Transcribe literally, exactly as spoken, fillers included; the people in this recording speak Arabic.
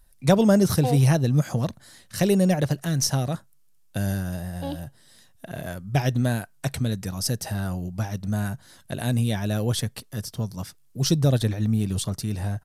قبل ما ندخل في هذا المحور خلينا نعرف الآن سارة آه آه بعد ما أكملت دراستها وبعد ما الآن هي على وشك تتوظف، وش الدرجة العلمية اللي وصلتي لها